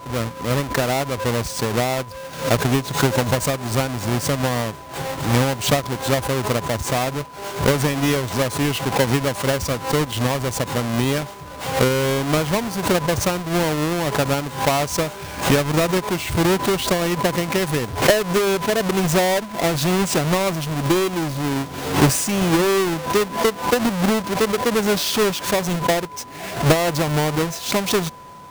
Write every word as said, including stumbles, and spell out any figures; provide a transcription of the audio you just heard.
era encarada pela sociedade. Acredito que com o passar dos anos isso é uma, um obstáculo que já foi ultrapassado. Hoje em dia os desafios que o Covid oferece a todos nós, essa pandemia, eh, mas vamos ultrapassando um a um a cada ano que passa, e a verdade é que os frutos estão aí para quem quer ver. É de parabenizar a agência, nós, os modelos, o, o C E O, todo, todo, todo o grupo, todo, todas as pessoas que fazem parte da Adja Modas. Estamos todos